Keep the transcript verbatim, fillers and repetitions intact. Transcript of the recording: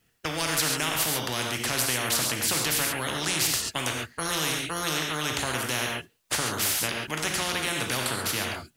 The waters are not full of blood because they are something so different, or at least on the early, early, early part of that curve. That, what do they call it again? The bell curve, yeah.